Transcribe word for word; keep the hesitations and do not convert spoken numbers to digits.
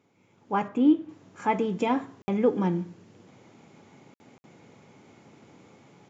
Wati, Khadijah, and Luqman.